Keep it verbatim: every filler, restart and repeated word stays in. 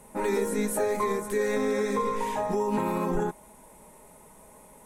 Lazy sekete, woman.